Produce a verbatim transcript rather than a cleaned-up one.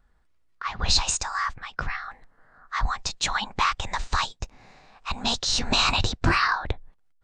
I wish I still have my crown. I want to join back in the fight and make humanity proud.